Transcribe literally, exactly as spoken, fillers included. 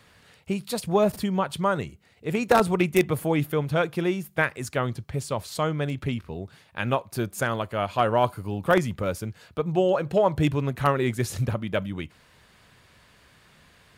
He's just worth too much money. If he does what he did before he filmed Hercules, that is going to piss off so many people, and not to sound like a hierarchical crazy person, but more important people than currently exist in W W E.